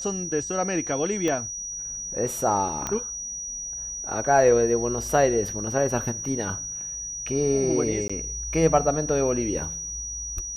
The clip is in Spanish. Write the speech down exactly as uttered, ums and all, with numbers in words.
Son de Sudamérica, Bolivia. Esa. ¿Tú? Acá de, de Buenos Aires, Buenos Aires, Argentina. Uh, ¿Qué, ¿Qué departamento de Bolivia?